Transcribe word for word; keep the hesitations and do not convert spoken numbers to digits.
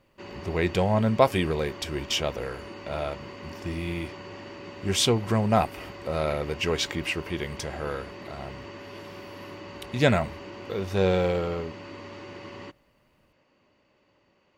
the way Dawn and Buffy relate to each other. Uh, the "you're so grown up" uh, that Joyce keeps repeating to her. Um, you know, the